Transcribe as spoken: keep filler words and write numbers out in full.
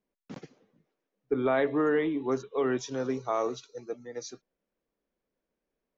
The library was originally housed in the municipal.